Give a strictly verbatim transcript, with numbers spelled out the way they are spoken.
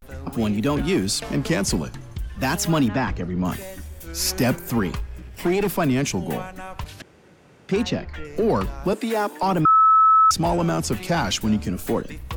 one you don't use and cancel it. That's money back every month. Step three, create a financial goal. Paycheck, or let the app automate small amounts of cash when you can afford it.